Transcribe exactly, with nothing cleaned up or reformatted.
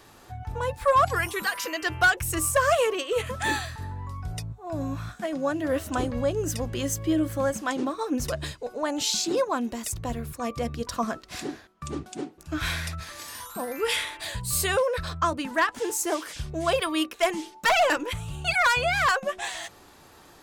My proper introduction into bug society! Oh, I wonder if my wings will be as beautiful as my mom's when she won Best Butterfly Debutante. Oh, soon I'll be wrapped in silk, wait a week, then bam! Here I am!